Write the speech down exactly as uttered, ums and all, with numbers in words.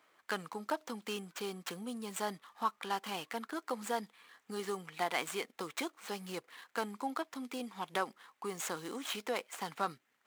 cần cung cấp thông tin trên chứng minh nhân dân hoặc là thẻ căn cước công dân. Người dùng là đại diện tổ chức doanh nghiệp cần cung cấp thông tin hoạt động, quyền sở hữu trí tuệ sản phẩm.